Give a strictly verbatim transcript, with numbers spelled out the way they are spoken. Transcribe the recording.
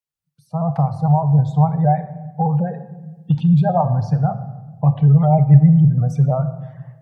sana tavsiyem al bir enstrüman. Yani orada ikinci el al mesela. Atıyorum eğer dediğin gibi mesela